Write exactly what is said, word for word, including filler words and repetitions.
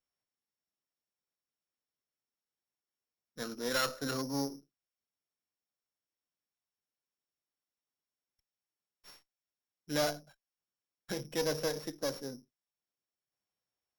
كان بيلعب في الهجوم. لا. كده س- ستة أسئلة.